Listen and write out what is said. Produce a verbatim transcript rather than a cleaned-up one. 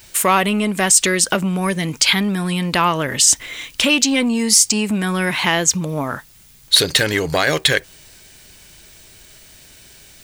frauding investors of more than ten million dollars. K G N U's Steve Miller has more. Centennial Biotech